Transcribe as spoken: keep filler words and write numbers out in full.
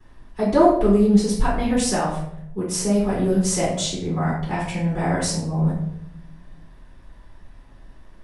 "I don't believe Missus Putney herself would say what you have said," she remarked after an embarrassing moment.